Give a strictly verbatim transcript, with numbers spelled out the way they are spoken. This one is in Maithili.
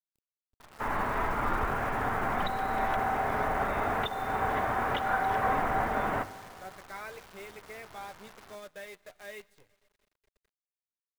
तत्काल खेल के बाधित कऽ दैत अछि।